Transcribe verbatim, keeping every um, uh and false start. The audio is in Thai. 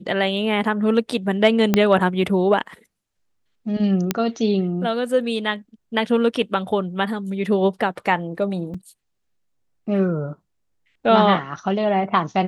อะไรเงี้ยๆทำธุรกิจมันได้เงินเยอะกว่าทำ YouTube อ่ะอืมก็จริงเราก็จะมีนักนักธุรกิจบางคนมาทำ YouTube กลับกันก็มีเออก็มาหาเขาเรียกอะไรฐานแฟน